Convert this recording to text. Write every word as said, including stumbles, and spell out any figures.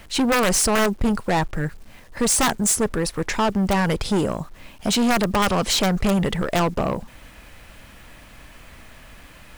She wore a soiled pink wrapper. Her satin slippers were trodden down at heel, and she had a bottle of champagne at her elbow.